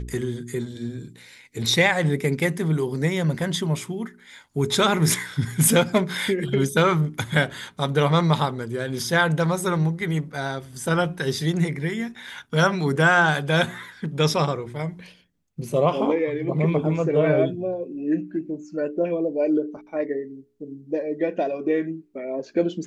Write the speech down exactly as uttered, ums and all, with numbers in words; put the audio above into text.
ال ال الشاعر اللي كان كاتب الأغنية ما كانش مشهور، واتشهر بس- بسبب بسبب عبد الرحمن محمد. يعني الشاعر ده مثلا ممكن يبقى في سنة عشرين هجرية، فاهم؟ وده ده ده شهره، فاهم؟ بصراحة والله عبد يعني الرحمن ممكن نكون في محمد ده ثانوية رهيب. عامة، يمكن كنت سمعتها وأنا بقلب في حاجة يعني، كان جات على وداني، فعشان كده مش